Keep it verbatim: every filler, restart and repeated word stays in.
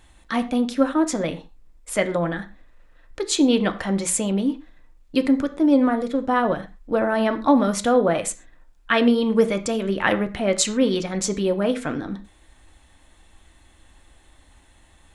"I thank you heartily," said Lorna, "but you need not come to see me. You can put them in my little bower, where I am almost always. I mean, whither daily I repair to read and to be away from them."